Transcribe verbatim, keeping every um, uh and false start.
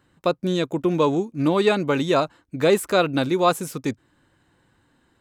ಪತ್ನಿಯ ಕುಟುಂಬವು ನೋಯಾನ್ ಬಳಿಯ ಗೈಸ್ಕಾರ್ಡ್ನಲ್ಲಿ ವಾಸಿಸುತ್ತಿತ್ತು.